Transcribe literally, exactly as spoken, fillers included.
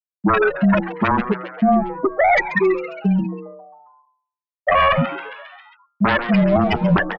What?